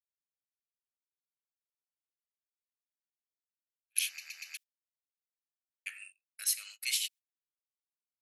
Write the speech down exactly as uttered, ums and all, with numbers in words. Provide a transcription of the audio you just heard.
Assim, eu nunca estive